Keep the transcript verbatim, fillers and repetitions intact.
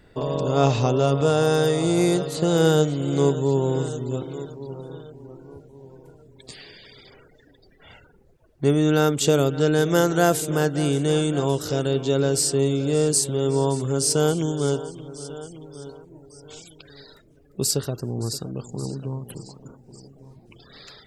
أهل بيت النبوة. نمیدونم چرا دل من رفت مدینه. این آخر جلسه اسم امام حسن اومد. دو سه خط امام حسن بخونم و دعاتون کنم.